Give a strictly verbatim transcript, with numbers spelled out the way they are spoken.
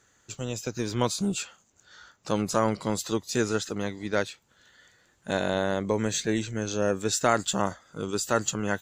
Musimy niestety wzmocnić tą całą konstrukcję, zresztą jak widać, bo myśleliśmy, że wystarcza, wystarczą jak